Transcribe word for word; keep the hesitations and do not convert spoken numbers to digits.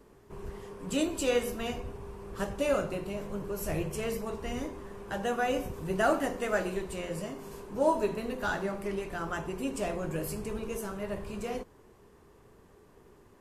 जिन chairs में हत्थे होते थे उनको साइड चेयर्स बोलते हैं। अदरवाइज विदाउट हत्थे वाली जो चेयर्स हैं वो विभिन्न कार्यों के लिए काम आती थी, चाहे वो ड्रेसिंग टेबल के सामने रखी जाए